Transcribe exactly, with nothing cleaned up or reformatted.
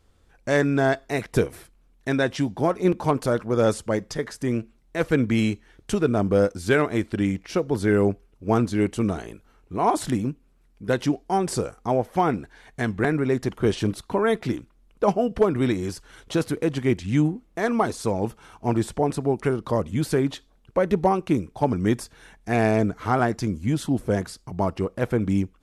and uh, active, and that you got in contact with us by texting F N B to the number zero eight three, zero zero zero, one zero two nine. Lastly, that you answer our fun and brand-related questions correctly. The whole point really is just to educate you and myself on responsible credit card usage by debunking common myths and highlighting useful facts about your F N B